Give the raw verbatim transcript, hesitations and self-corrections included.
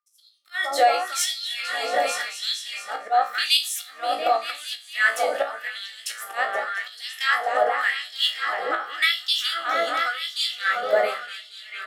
जय र Felix makeup Rajendra कलाकारहरू उनै केही गीतहरू निर्माण गरे।